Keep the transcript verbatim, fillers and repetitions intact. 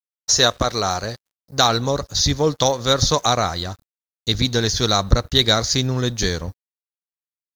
Se a parlare, Dalmor si voltò verso Araya e vide le sue labbra piegarsi in un leggero.